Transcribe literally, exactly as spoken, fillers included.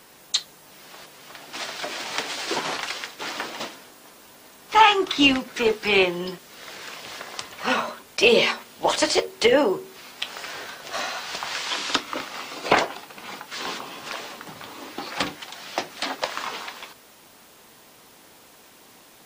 Thank you, Pippin. Oh, dear, what a to-do.